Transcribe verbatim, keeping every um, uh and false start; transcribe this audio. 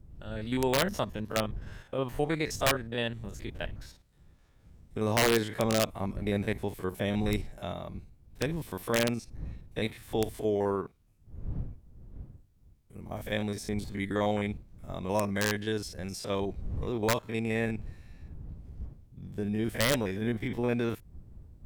uh, you will learn something from. But before we get started, Ben, let's give thanks. You know, the holidays are coming up. I'm again thankful for family, um, thankful for friends, thankful for you know, my family seems to be growing, um, a lot of marriages, and so really welcoming in the new family, the new people into the